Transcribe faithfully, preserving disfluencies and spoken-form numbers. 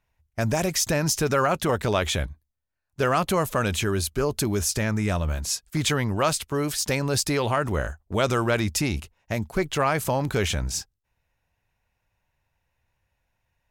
And that extends to their outdoor collection. Their outdoor furniture is built to withstand the elements, featuring rust-proof stainless steel hardware, weather-ready teak, and quick-dry foam cushions.